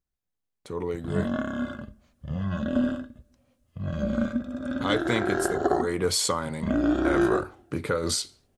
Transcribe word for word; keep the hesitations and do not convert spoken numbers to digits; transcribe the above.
Totally agree. I think it's the greatest signing ever because